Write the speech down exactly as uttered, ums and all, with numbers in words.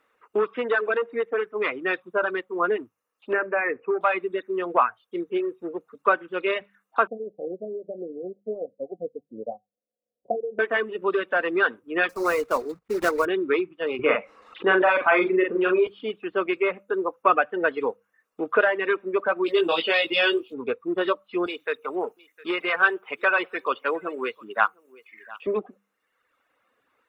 오스틴 장관은 트위터를 통해 이날 두 사람의 통화는 지난달 조 바이든 대통령과 시진핑 중국 국가주석의 화상 정상회담을 위한 통화였다고 밝혔습니다. 파이낸셜 타임즈 보도에 따르면 이날 통화에서 오스틴 장관은 웨이 부장에게 지난달 바이든 대통령이 시 주석에게 했던 것과 마찬가지로 우크라이나를 공격하고 있는 러시아에 대한 중국의 군사적 지원이 있을 경우 이에 대한 대가가 있을 것이라고 경고했습니다. 중국